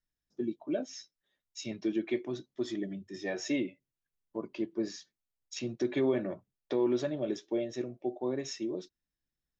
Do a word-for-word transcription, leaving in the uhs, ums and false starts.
películas, siento yo que pos- posiblemente sea así, porque pues siento que, bueno, todos los animales pueden ser un poco agresivos,